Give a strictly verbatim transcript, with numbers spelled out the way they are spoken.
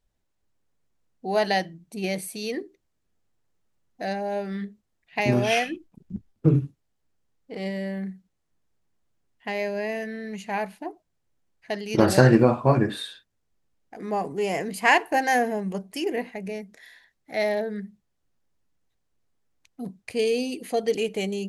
ولد ياسين. أم... حيوان. ماشي. أم... حيوان مش عارفة. خلينا لا بقى. سهل بقى خالص. ما... يعني مش عارفة، أنا بطير الحاجات. أم... أوكي، فاضل ايه تاني؟